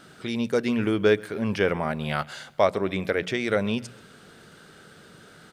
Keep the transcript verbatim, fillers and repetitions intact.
clinică din Lübeck, în Germania. Patru dintre cei răniți